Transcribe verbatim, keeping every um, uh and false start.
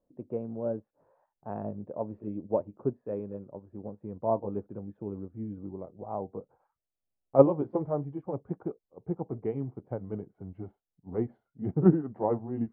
the game was, and obviously what he could say. And then obviously once the embargo lifted and we saw the reviews, we were like, wow. But I love it. Sometimes you just want to pick up, pick up a game for ten minutes and just race, you know, drive really